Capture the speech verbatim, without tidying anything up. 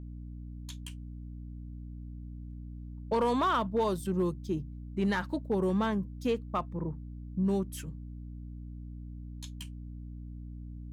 Oroma abụọ zuru oke dị n'akụkụ oroma nke kwapụrụ n'otu.